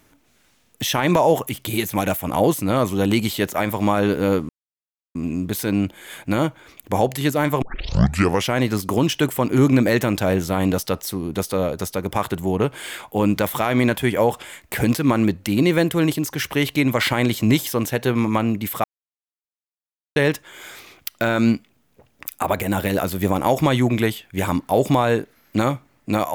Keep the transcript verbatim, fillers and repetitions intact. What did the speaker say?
scheinbar auch, ich gehe jetzt mal davon aus, ne, also da lege ich jetzt einfach mal äh, ein bisschen, ne, behaupte ich jetzt einfach, wird ja wahrscheinlich das Grundstück von irgendeinem Elternteil sein, das dazu, dass da, dass da gepachtet wurde. Und da frage ich mich natürlich auch, könnte man mit denen eventuell nicht ins Gespräch gehen? Wahrscheinlich nicht, sonst hätte man die Frage gestellt. Ähm, aber generell, also wir waren auch mal jugendlich, wir haben auch mal, ne, ne,